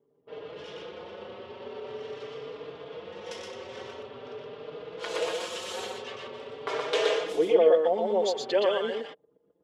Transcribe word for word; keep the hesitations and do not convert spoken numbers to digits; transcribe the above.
We are almost done.